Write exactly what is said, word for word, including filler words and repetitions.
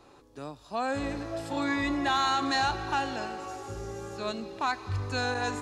Doch heut früh nahm er alles und packte es